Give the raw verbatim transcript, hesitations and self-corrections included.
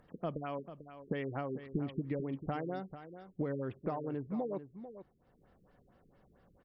about, about say, how things should go in China, where Stalin is more